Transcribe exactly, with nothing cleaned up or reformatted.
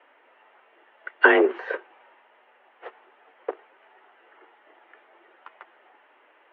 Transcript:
eins.